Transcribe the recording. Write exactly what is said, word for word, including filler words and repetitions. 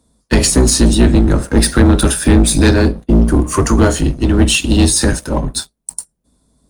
Extensive viewing of experimental films led into photography, in which he is self-taught.